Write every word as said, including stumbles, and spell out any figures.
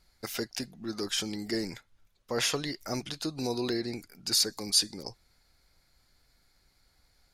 effective reduction in gain, partially amplitude modulating the second signal.